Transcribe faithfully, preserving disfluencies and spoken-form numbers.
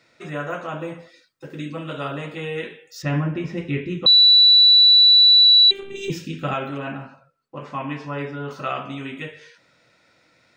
ज़्यादा कर लें, तकरीबन लगा लें कि सेवेंटी से एटी इसकी कार जो है ना परफॉर्मेंस वाइज ख़राब नहीं हुई कि